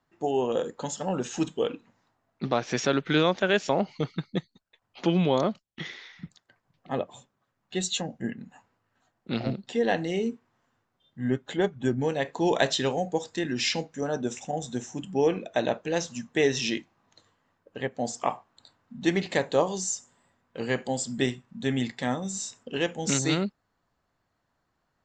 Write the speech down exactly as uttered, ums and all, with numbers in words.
pour euh, concernant le football. Bah, c'est ça le plus intéressant pour moi. Alors, question un. En Mhm. quelle année le club de Monaco a-t-il remporté le championnat de France de football à la place du P S G? Réponse A, deux mille quatorze. Réponse B, deux mille quinze. Réponse C, Mhm.